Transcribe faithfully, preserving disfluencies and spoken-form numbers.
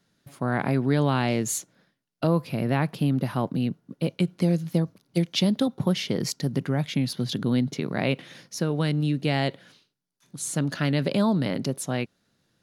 where I realize, okay, that came to help me. It, it, they're, they're, they're gentle pushes to the direction you're supposed to go into, right? So when you get some kind of ailment, it's like,